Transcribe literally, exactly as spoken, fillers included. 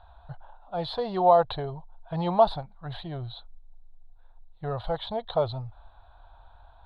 I say you are to, and you mustn't refuse. Your affectionate cousin,